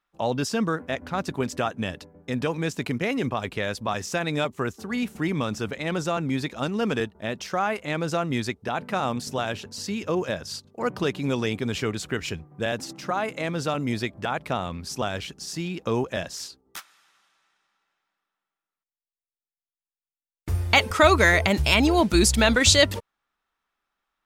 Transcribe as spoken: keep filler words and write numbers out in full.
all December at consequence dot net. And don't miss the companion podcast by signing up for three free months of Amazon Music Unlimited at tryamazonmusic.com slash COS or clicking the link in the show description. That's tryamazonmusic.com slash COS. At Kroger, an annual Boost membership